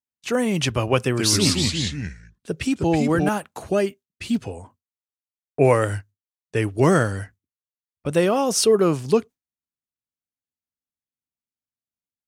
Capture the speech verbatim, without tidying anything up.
strange about what they were, they were seeing. seeing. The people, the people were not quite people. Or they were, but they all sort of looked